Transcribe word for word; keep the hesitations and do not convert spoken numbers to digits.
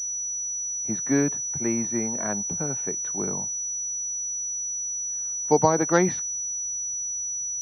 his good, pleasing, and perfect will. For by the grace